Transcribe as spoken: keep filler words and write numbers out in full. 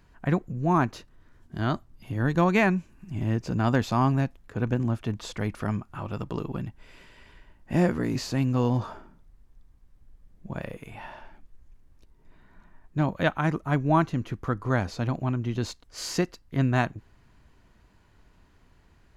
I don't want... Well, here we go again. It's another song that could have been lifted straight from Out of the Blue in every single way. No, I, I want him to progress. I don't want him to just sit in that